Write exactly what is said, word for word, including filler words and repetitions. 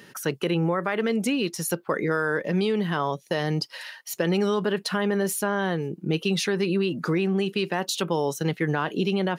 like getting more vitamin D to support your immune health and spending a little bit of time in the sun, making sure that you eat green leafy vegetables. And if you're not eating enough